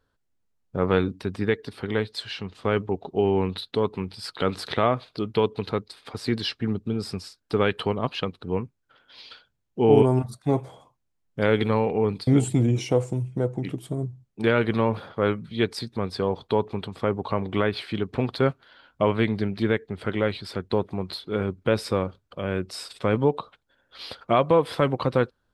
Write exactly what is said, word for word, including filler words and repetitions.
Ja, weil der direkte Vergleich zwischen Freiburg und Dortmund ist ganz klar. D- Dortmund hat fast jedes Spiel mit mindestens drei Toren Abstand gewonnen. Oh, Und dann ist knapp. ja, genau. Und Wir müssen die schaffen, mehr Punkte zu haben. ja, genau, weil jetzt sieht man es ja auch, Dortmund und Freiburg haben gleich viele Punkte, aber wegen dem direkten Vergleich ist halt Dortmund äh, besser als Freiburg. Aber Freiburg hat halt